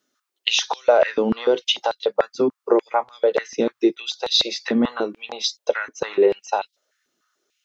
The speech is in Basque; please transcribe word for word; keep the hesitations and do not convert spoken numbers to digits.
Eskola edo unibertsitate batzuk programa bereziak dituzte sistemen administratzaileentzat.